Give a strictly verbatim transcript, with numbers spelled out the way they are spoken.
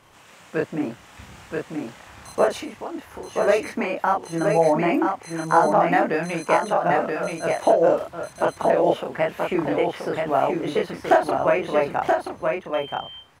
with me, with me. Well, she's wonderful. She wakes me up in the morning, up in the morning, and I not only get not only a paw, but I also get a few licks as well. It's just a pleasant way to wake up. Pleasant way to wake up.